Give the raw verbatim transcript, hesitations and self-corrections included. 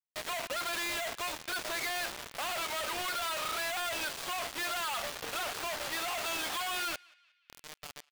no debería conseguir armar una Real Sociedad, la sociedad del gol.